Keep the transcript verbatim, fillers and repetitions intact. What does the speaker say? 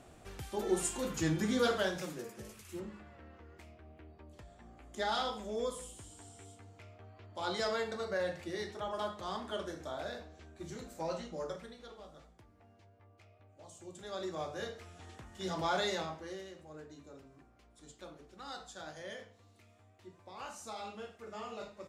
तो उसको जिंदगी भर पेंशन देते हैं। क्यों? क्या वो पार्लियामेंट में बैठ के इतना बड़ा काम कर देता है कि जो एक फौजी बॉर्डर पे नहीं कर पाता? बहुत सोचने वाली बात है कि हमारे यहाँ पे पॉलिटिकल सिस्टम इतना अच्छा है कि पांच साल में प्रधान लखपति